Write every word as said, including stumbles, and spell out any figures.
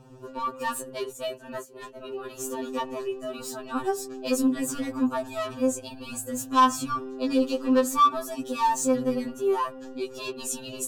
Un podcast del Centro Nacional de Memoria Histórica Territorios Sonoros. Es un placer acompañarles en este espacio en el que conversamos del quehacer de la entidad, el que visibiliza